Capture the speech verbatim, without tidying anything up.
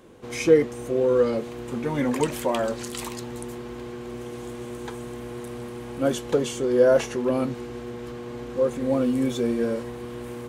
shape for uh, for doing a wood fire. Nice place for the ash to run, or if you want to use a uh,